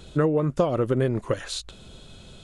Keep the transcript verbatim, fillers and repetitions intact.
No one thought of an inquest.